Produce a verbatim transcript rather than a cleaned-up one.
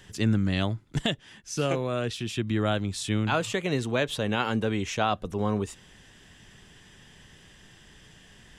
It's in the mail, so uh, should should be arriving soon. I was checking his website, not on W Shop, but the one with